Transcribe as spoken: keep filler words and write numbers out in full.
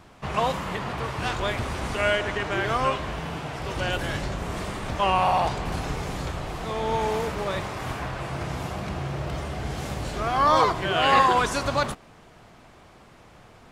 Oh, hit the throw that way. Sorry to get back. No. Still bad. Oh. Oh, boy. Oh, oh, it's just a bunch of